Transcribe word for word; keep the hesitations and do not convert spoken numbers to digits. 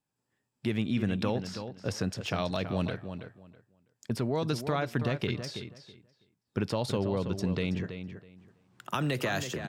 giving even giving adults, even adults a sense of childlike wonder. wonder. It's a world that's thrived for decades, but it's also a world that's in danger. I'm Nick Ashton,